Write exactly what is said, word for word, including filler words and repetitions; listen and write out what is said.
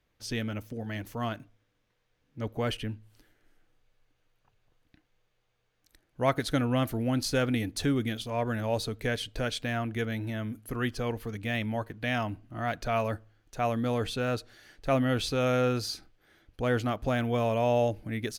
see him in a four-man front. No question. Rocket's going to run for one seventy and two against Auburn and also catch a touchdown, giving him three total for the game. Mark it down. All right, Tyler. Tyler Miller says. Tyler Miller says, player's not playing well at all. When he gets